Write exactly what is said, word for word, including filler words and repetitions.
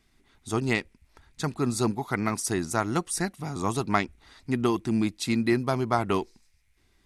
Gió nhẹ. Trong cơn dông có khả năng xảy ra lốc sét và gió giật mạnh, nhiệt độ từ mười chín đến ba mươi ba độ.